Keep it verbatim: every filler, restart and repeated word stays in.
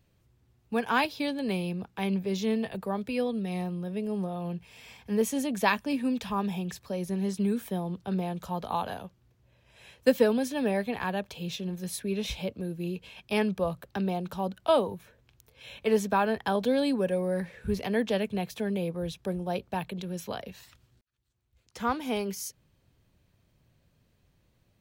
When I hear the name, I envision a grumpy old man living alone, and this is exactly whom Tom Hanks plays in his new film, A Man Called Otto. The film is an American adaptation of the Swedish hit movie and book, A Man Called Ove. It is about an elderly widower whose energetic next-door neighbors bring light back into his life. Tom Hanks